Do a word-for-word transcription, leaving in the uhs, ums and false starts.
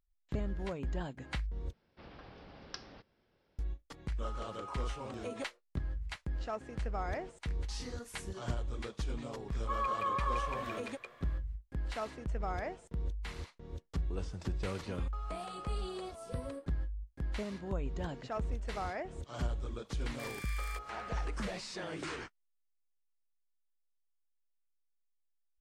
Fanboy Doug. I got a crush on you. Chelsea Tavares. Chelsea. I had to let you know that I got a crush on you. Chelsea Tavares. Listen to JoJo. Baby, it's you. Fanboy Doug. Chelsea Tavares. I had to let you know I got a crush on you.